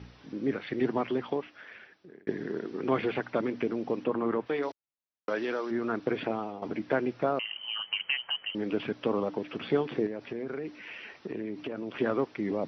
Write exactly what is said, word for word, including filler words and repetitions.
mira, sin ir más lejos, eh, no es exactamente en un contorno europeo. Ayer ha habido una empresa británica del sector de la construcción, C H R, eh, que ha anunciado que iba